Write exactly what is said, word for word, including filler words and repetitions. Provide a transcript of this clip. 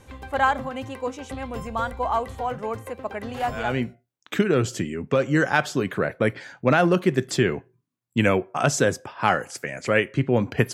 फरार होने की कोशिश में मुल्जिमान को आउटफॉल रोड से पकड़ लिया गया. I mean, kudos to you, but you're absolutely correct. Like when I look at the two, you know, us as Pirates fans, right? People in Pittsburgh